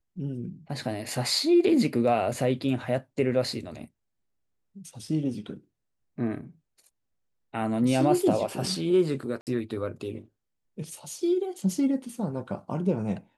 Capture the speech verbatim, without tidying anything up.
うん。確かね、差し入れ軸が最近流行ってるらしいのね。差し入れ軸。うん。あの、ニア差し入れマスターは差し軸入れ軸が強いと言われている。え、差し入れ差し入れってさ、なんか、あれだよね。